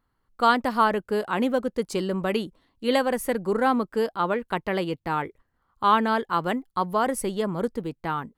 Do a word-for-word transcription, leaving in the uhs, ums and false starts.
காந்தஹாருக்கு அணிவகுத்துச் செல்லும்படி இளவரசர் குர்ராமுக்கு அவள் கட்டளையிட்டாள், ஆனால் அவன் அவ்வாறு செய்ய மறுத்துவிட்டான்.